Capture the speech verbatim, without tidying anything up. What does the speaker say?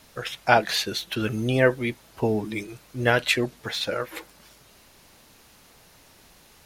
There's access to the nearby Paulding Nature Preserve.